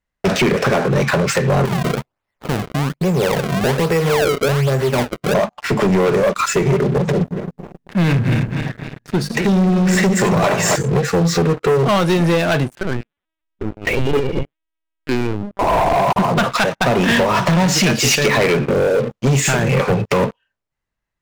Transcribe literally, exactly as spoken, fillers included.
給料高くない可能性もあるんで。でも、どこでも同じ額は副業では稼げるので。うんうんうん。そうですね。っていう説もありですよね。そうすると。ああ、全然ありですよね。うん。ああ、なんかやっぱりこう新しい知識入るのいいっすね、はい、本当。